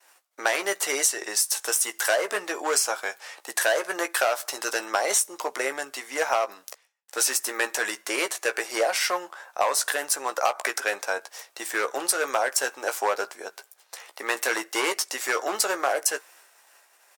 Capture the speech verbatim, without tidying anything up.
Meine These ist, dass die treibende Ursache, die treibende Kraft hinter den meisten Problemen, die wir haben, das ist die Mentalität der Beherrschung, Ausgrenzung und Abgetrenntheit, die für unsere Mahlzeiten erfordert wird. Die Mentalität, die für unsere Mahlzeiten